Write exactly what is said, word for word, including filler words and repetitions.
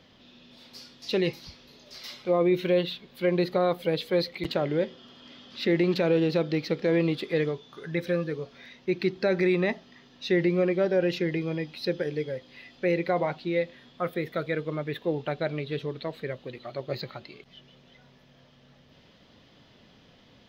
चलिए, तो अभी फ्रेश फ्रंट इसका फ्रेश फ्रेश की चालू है, शेडिंग चालू है, जैसे आप देख सकते हो। अभी नीचे देखो डिफरेंस, देखो ये कितना ग्रीन है शेडिंग होने का, तो शेडिंग होने से पहले का है, पैर का बाकी है और फेस का केयर को मैं अभी इसको उठा कर नीचे छोड़ता हूँ, फिर आपको दिखाता हूँ कैसे खाती है।